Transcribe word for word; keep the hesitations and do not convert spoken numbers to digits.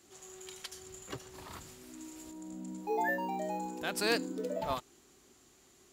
That's it. Oh.